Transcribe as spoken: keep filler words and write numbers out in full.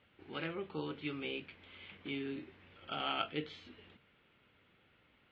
whatever code you make, you uh, it's